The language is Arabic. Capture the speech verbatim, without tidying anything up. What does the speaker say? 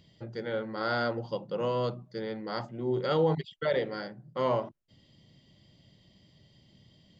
تنقل معاه مخدرات، تنقل معاه فلوس، هو مش فارق معاه اه.